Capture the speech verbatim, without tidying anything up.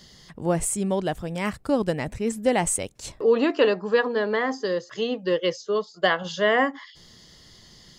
Voici Maude Lafrenière, coordonnatrice de la S E C. Au lieu que le gouvernement se prive de ressources, d'argent,